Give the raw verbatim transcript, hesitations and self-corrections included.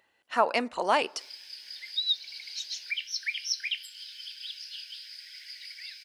How impolite.